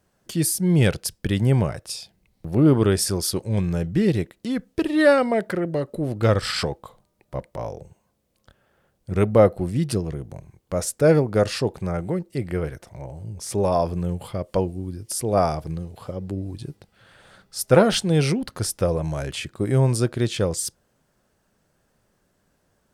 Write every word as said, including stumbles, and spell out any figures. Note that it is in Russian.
ки смерть принимать. Выбросился он на берег и прямо к рыбаку в горшок попал. Рыбак увидел рыбу, поставил горшок на огонь и говорит: «О, славная уха будет, славная уха будет». Страшно и жутко стало мальчику, и он закричал: